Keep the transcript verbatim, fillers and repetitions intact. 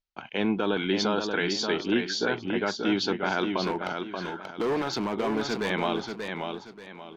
endale lisastressi liigse negatiivse tähelepanuga. Lõunase magamise teemal.